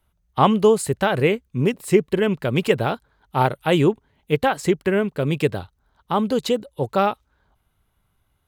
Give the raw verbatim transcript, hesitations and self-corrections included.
ᱟᱢ ᱫᱚ ᱥᱮᱛᱟᱜ ᱨᱮ ᱢᱤᱫ ᱥᱤᱯᱷᱴ ᱨᱮᱢ ᱠᱟᱹᱢᱤ ᱠᱮᱫᱟ ᱟᱨ ᱟᱹᱭᱩᱵ ᱮᱴᱟᱜ ᱥᱤᱯᱷᱴ ᱨᱮᱢ ᱠᱟᱹᱢᱤ ᱠᱮᱫᱟ ᱾ ᱟᱢ ᱫᱚ ᱪᱮᱫ ᱚᱠᱟ